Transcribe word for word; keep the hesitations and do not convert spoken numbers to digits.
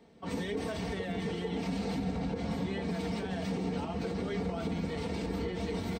आप देख सकते हैं कि ये नलका है, यहाँ पे कोई पानी नहीं, ये देखिए